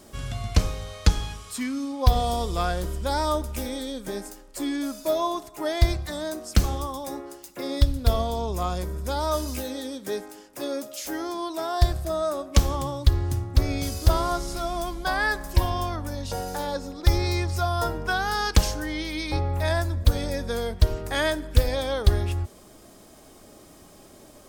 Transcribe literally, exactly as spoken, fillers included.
To all life thou givest, to both great and small. In all life thou livest, the true life of all. We blossom and flourish as leaves on the tree, and wither and perish.